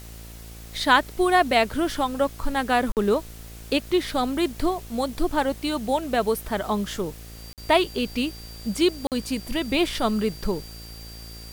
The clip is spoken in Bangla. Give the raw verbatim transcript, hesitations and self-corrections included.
সাতপুরা ব্যাঘ্র সংরক্ষণাগার হল একটি সমৃদ্ধ মধ্য ভারতীয় বন ব্যবস্থার অংশ, তাই এটি জীববৈচিত্র্যে বেশ সমৃদ্ধ।